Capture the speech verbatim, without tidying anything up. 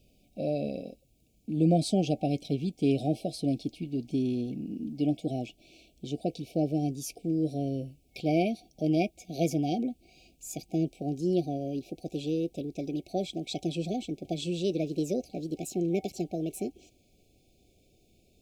euh, le mensonge apparaît très vite et renforce l'inquiétude des, de l'entourage. Je crois qu'il faut avoir un discours euh, clair, honnête, raisonnable. Certains pourront dire euh, il faut protéger tel ou tel de mes proches, donc chacun jugera. Je ne peux pas juger de la vie des autres, la vie des patients n'appartient pas aux médecins.